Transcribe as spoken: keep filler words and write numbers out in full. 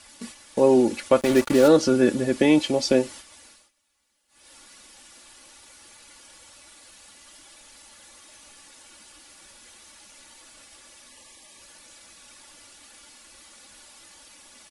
Ou, tipo, atender crianças de, de repente, não sei.